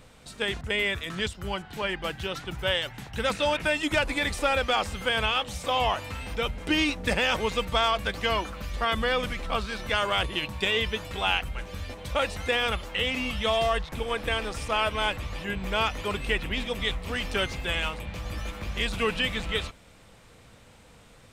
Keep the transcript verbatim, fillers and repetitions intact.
State Band in this one play by Justin Babb. Because that's the only thing you got to get excited about, Savannah. I'm sorry. The beat down was about to go, primarily because this guy right here, David Blackman. Touchdown of eighty yards going down the sideline. You're not going to catch him. He's going to get three touchdowns. Isidore Jenkins gets